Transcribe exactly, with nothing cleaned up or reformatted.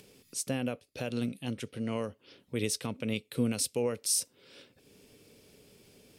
stand-up paddling entrepreneur with his company Kuna Sports.